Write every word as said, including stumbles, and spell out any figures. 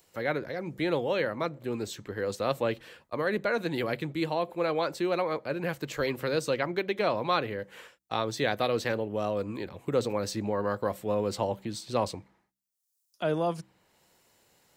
I got I got being a lawyer. I'm not doing this superhero stuff. Like, I'm already better than you. I can be Hulk when I want to. I don't. I didn't have to train for this. Like, I'm good to go. I'm out of here. Um, so yeah, I thought it was handled well. And you know, who doesn't want to see more Mark Ruffalo as Hulk? He's he's awesome. I love